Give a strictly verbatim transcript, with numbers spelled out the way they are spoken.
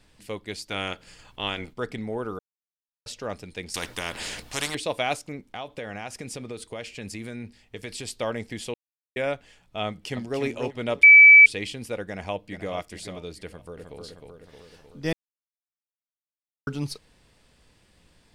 focused uh, on brick and mortar restaurants and things like that. Putting yourself asking out there and asking some of those questions, even if it's just starting through social media, um, can really open up conversations that are going to help you go after some of those different verticals.